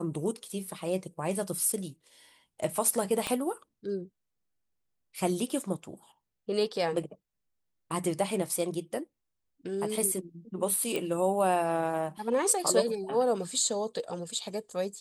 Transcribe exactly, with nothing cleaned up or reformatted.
ضغوط كتير في حياتك وعايزه تفصلي فاصله كده حلوه، امم خليكي في مطروح. هناك يعني. بجد هترتاحي نفسيا جدا. امم هتحسي إن- بصي اللي هو طب انا عايز اسالك خلاص. سؤال، يعني هو لو ما فيش شواطئ او ما فيش حاجات فوائد